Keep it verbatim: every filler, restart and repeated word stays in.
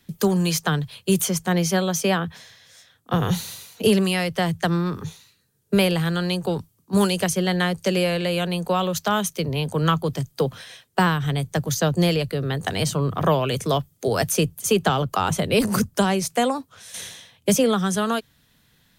tunnistan itsestäni sellaisia äh, ilmiöitä, että m- meillähän on niin kuin mun ikäisille näyttelijöille jo niin kuin alusta asti niin kuin nakutettu päähän, että kun sä oot neljäkymmentä, niin sun roolit loppuu. Että sit, sit alkaa se niin kuin taistelu. Ja silloinhan se on oikein